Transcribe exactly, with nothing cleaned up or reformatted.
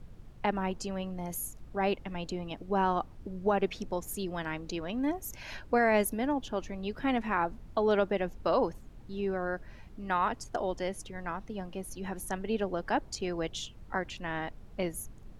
am I doing this right? Am I doing it well? What do people see when I'm doing this? Whereas middle children, you kind of have a little bit of both. You're not the oldest, you're not the youngest, you have somebody to look up to, which Archana is